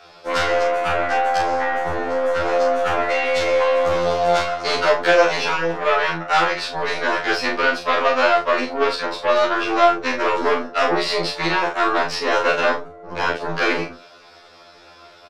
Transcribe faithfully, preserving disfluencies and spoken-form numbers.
Com cada desenvolupament, Àlex Molina, que sempre ens parla de pel·lícules que ens poden ajudar a entendre el món, avui s'inspira en l'ànsia de Trump de Conquerir.